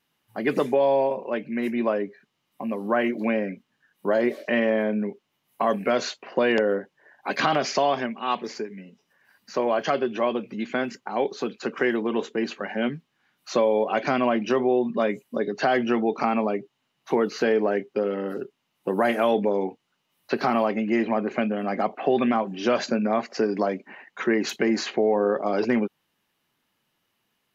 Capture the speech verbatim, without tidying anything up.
I get the ball like maybe like on the right wing, right? And our best player, I kind of saw him opposite me. So I tried to draw the defense out so to create a little space for him. So I kind of like dribbled, like like a tag dribble kind of like towards, say, like the the right elbow to kind of like engage my defender. And like I pulled him out just enough to like create space for, uh, his name was